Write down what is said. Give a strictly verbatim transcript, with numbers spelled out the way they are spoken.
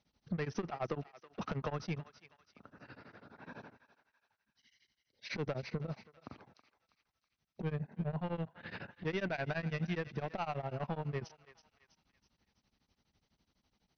每次打都很高兴。是的，是的。对，然后爷爷奶奶年纪也比较大了，然后每次每次。